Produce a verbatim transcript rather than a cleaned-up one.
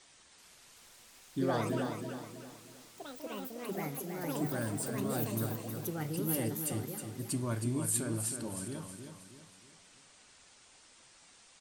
Immagina, tu pensi, tu pensi, immagina, tu metti e ti guardi l'inizio della storia.